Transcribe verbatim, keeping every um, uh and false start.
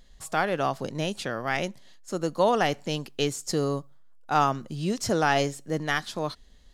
started off with nature, right? So the goal, I think, is to um, utilize the natural